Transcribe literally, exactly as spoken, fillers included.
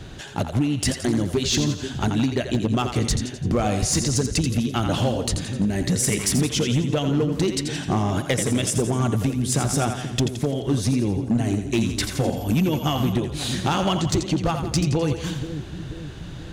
A great innovation and leader in the market by Citizen T V and Hot ninety-six. Make sure you download it. Uh, S M S the word View Sasa to four zero nine eight four. You know how we do. I want to take you back, D-Boy.